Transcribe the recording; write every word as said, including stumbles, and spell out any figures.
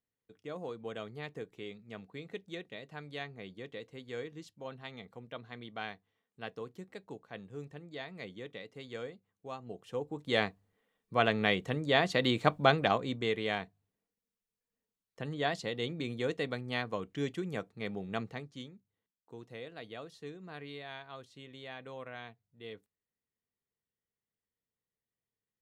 được Giáo hội Bồ Đào Nha thực hiện nhằm khuyến khích giới trẻ tham gia Ngày Giới Trẻ Thế giới Lisbon hai không hai ba là tổ chức các cuộc hành hương thánh giá Ngày Giới Trẻ Thế giới qua một số quốc gia. Và lần này thánh giá sẽ đi khắp bán đảo Iberia. Thánh giá sẽ đến biên giới Tây Ban Nha vào trưa Chủ nhật ngày năm tháng chín. Cụ thể là giáo xứ Maria Auxiliadora de